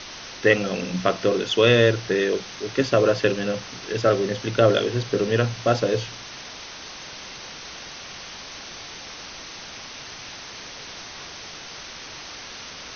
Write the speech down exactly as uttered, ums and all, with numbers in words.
tenga un factor de suerte o, o qué sabrá hacerme, ¿no? Es algo inexplicable a veces, pero mira, pasa eso.